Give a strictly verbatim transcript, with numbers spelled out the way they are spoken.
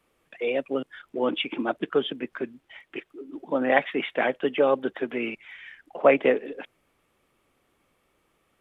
paid once you come up, because it could be, when they actually start the job, there could be quite a